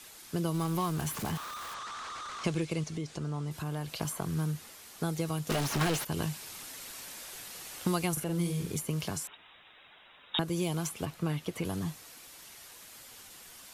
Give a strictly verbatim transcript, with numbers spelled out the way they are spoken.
med de man var mest med. Jag brukar inte byta med någon i parallellklassen, men Nadja var inte vem som helst heller. Hon var ganska ny i sin klass. Jag hade genast lagt märke till henne.